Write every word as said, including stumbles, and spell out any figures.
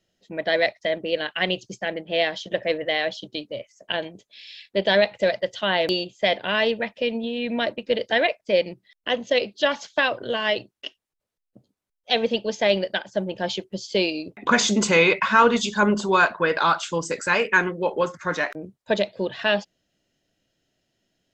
from a director and being like, I need to be standing here, I should look over there, I should do this. And the director at the time, he said, I reckon you might be good at directing. And so it just felt like everything was saying that that's something I should pursue. Question two, how did you come to work with Arch four six eight and what was the project? Project called Her